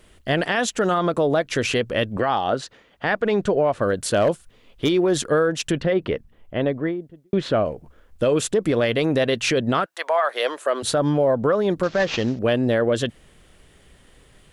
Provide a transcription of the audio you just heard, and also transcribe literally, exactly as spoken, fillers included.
an astronomical lectureship at Graz happening to offer itself, he was urged to take it, and agreed to do so, though stipulating that it should not debar him from some more brilliant profession when there was a